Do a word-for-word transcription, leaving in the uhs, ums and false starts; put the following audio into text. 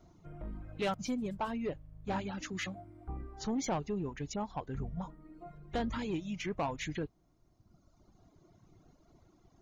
两千年八月，丫丫出生，从小就有着姣好的容貌，但她也一直保持着